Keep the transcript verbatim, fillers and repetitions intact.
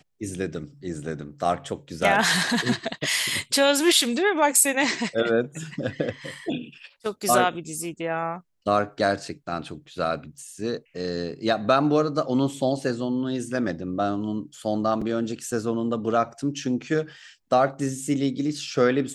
İzledim, izledim. Dark çok Ya güzel. çözmüşüm değil mi bak seni? Evet. Çok güzel Dark, bir diziydi ya. Dark gerçekten çok güzel bir dizi. Ee, ya ben bu arada onun son sezonunu izlemedim. Ben onun sondan bir önceki sezonunda bıraktım. Çünkü Dark dizisiyle ilgili şöyle bir